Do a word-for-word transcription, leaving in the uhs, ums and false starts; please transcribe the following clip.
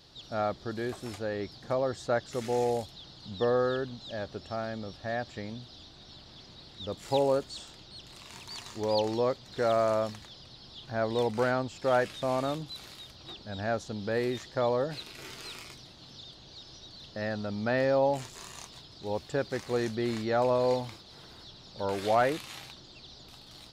uh, produces a color sexable bird at the time of hatching. The pullets will look, uh, have little brown stripes on them and have some beige color. And the male will typically be yellow or white.